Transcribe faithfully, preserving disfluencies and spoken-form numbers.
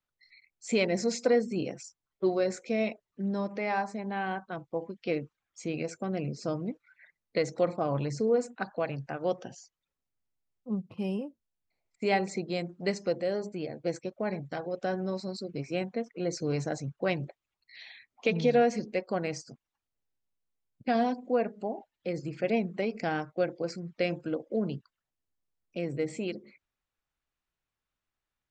Si en esos tres días tú ves que no te hace nada tampoco y que sigues con el insomnio, entonces por favor le subes a cuarenta gotas. Ok, Si al siguiente, después de dos días, ves que cuarenta gotas no son suficientes, le subes a cincuenta. ¿Qué quiero mm, decirte con esto? Cada cuerpo es diferente y cada cuerpo es un templo único. Es decir,